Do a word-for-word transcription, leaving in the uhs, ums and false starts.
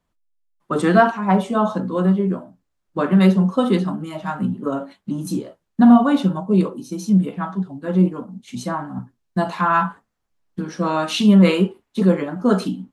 我觉得它还需要很多的这种，我认为从科学层面上的一个理解。那么为什么会有一些性别上不同的这种取向呢？那它就是说是因为这个人个体